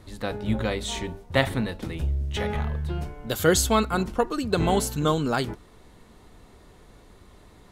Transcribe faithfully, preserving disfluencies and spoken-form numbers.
that you guys should definitely check out. The first one, and probably the most known light